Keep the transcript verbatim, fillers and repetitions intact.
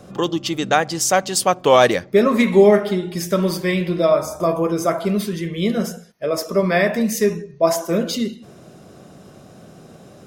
produtividade satisfatória. Pelo vigor que, que estamos vendo das lavouras aqui no sul de Minas, elas prometem ser bastante